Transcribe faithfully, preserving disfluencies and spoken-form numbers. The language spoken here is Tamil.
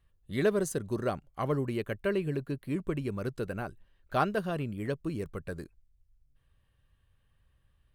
இளவரசர் குர்ராம் அவளுடைய கட்டளைகளுக்குக் கீழ்ப்படிய மறுத்ததனால் காந்தஹாரின் இழப்பு ஏற்பட்டது.